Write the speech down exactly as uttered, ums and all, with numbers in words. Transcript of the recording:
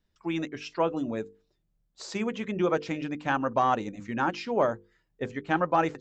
screen that you're struggling with, see what you can do about changing the camera body. And if you're not sure, if your camera body